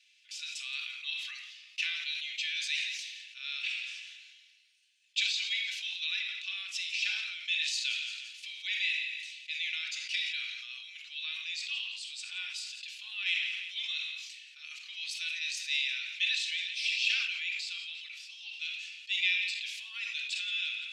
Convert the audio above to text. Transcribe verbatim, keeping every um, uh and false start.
Since I'm not from Camden, New Jersey, uh, just a week before, the Labour Party shadow minister for women in the United Kingdom, a woman called Annalise Dodds, was asked to define woman. Uh, of course, that is the uh, ministry that she's shadowing, so one would have thought that being able to define the term